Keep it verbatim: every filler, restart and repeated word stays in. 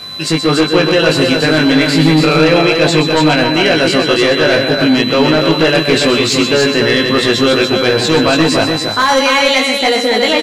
El sector del puente de la Cejita en Armenia exige reubicación con garantía. Las autoridades darán cumplimiento a una tutela que solicita detener el proceso de recuperación. Vanessa. Adrián, en las instalaciones de la